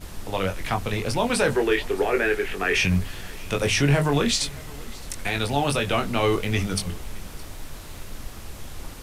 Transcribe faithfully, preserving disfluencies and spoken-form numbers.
a lot about the company. As long as they've released the right amount of information that they should have released, and as long as they don't know anything that's